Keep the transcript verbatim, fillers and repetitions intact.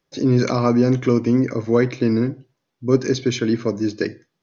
In his Arabian clothing of white linen, bought especially for this day.